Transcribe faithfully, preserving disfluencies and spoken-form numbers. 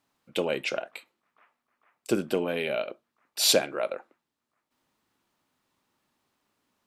delay track, to the delay uh, send rather.